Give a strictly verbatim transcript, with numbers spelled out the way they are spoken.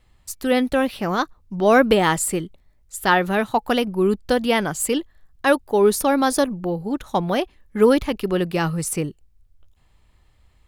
ৰেষ্টুৰেণ্টৰ সেৱা বৰ বেয়া আছিল। ছাৰ্ভাৰসকলে গুৰুত্ব দিয়া নাছিল আৰু ক'ৰ্ছৰ মাজত বহুত সময় ৰৈ থাকিবলগীয়া হৈছিল।